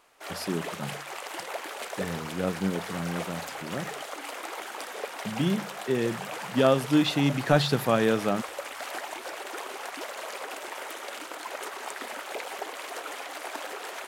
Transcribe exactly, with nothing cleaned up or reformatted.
Essay okuran, e, yazmayı okuran yazan tipi var. Bir e, yazdığı şeyi birkaç defa yazan,